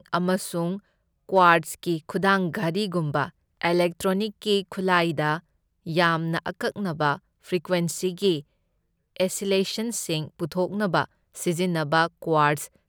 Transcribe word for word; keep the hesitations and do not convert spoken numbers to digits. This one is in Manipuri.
ꯑꯃꯁꯨꯡ ꯀ꯭ꯋꯥꯔꯠꯖꯀꯤ ꯈꯨꯗꯥꯡ ꯘꯔꯤꯒꯨꯝꯕ ꯏꯂꯦꯛꯇ꯭ꯔꯣꯅꯤꯛꯀꯤ ꯈꯨꯠꯂꯥꯏꯗ ꯌꯥꯝꯅ ꯑꯀꯛꯅꯕ ꯐ꯭ꯔꯤꯀ꯭ꯋꯦꯟꯁꯤꯒꯤ ꯑꯣꯁꯤꯂꯦꯁꯟꯁꯤꯡ ꯄꯨꯊꯣꯛꯅꯕ ꯁꯤꯖꯤꯟꯅꯕ ꯀ꯭ꯋꯥꯔꯠꯖ